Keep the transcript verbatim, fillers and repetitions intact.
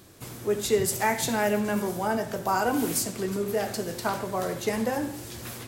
which is action item number one at the bottom. We simply move that to the top of our agenda.